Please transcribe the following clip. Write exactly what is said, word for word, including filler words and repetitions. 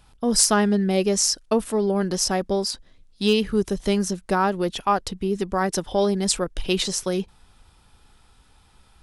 O Simon Magus, O forlorn disciples, ye who the things of God which ought to be the brides of holiness rapaciously